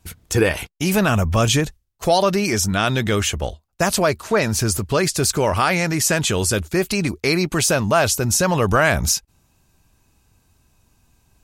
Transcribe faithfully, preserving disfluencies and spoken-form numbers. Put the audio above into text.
today. Even on a budget, quality is non-negotiable. That's why Quince is the place to score high-end essentials at fifty to eighty percent less than similar brands.